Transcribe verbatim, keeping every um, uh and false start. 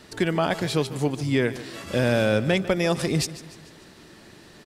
kunnen maken, zoals bijvoorbeeld hier uh, mengpaneel geïnstalleerd.